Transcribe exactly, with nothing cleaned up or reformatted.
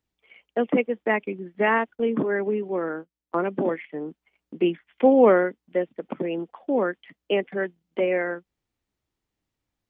It'll take us back exactly where we were on abortion before the Supreme Court entered their